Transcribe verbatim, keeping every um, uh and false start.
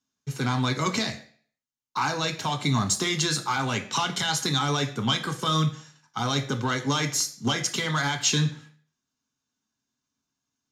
And I'm like, okay, I like talking on stages. I like podcasting. I like the microphone. I like the bright lights, lights, camera, action.